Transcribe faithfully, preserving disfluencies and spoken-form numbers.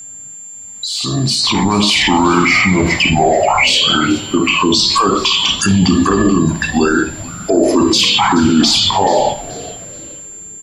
Since the restoration of democracy, it has acted independently of its previous power.